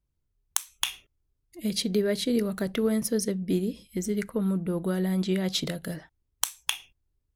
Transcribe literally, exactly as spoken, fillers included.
Ekidiba kiri wakati w'ensozi ebbiri eziriko omuddo ogwa langi ya kiragala.